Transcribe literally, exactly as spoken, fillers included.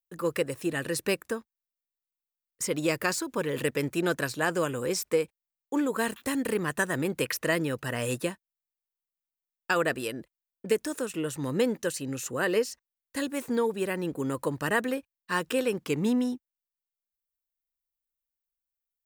¿Algo que decir al respecto? ¿Sería acaso por el repentino traslado al oeste, un lugar tan rematadamente extraño para ella? Ahora bien, de todos los momentos inusuales, tal vez no hubiera ninguno comparable a aquel en que Mimi